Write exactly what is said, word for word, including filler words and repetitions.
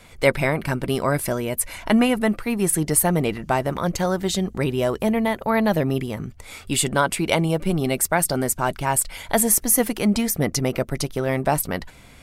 their parent company or affiliates, and may have been previously disseminated by them on television, radio, internet, or another medium. You should not treat any opinion expressed on this podcast as a specific inducement to make a particular investment